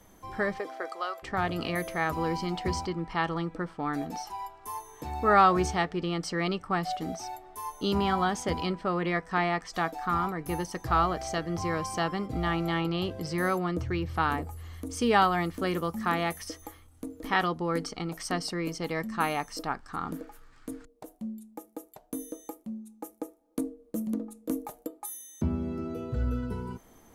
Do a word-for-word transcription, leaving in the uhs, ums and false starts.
Perfect for globe-trotting air travelers interested in paddling performance. We're always happy to answer any questions. Email us at info at air kayaks dot com or give us a call at seven zero seven, nine nine eight, zero one three five. See all our inflatable kayaks, paddleboards, and accessories at air kayaks dot com.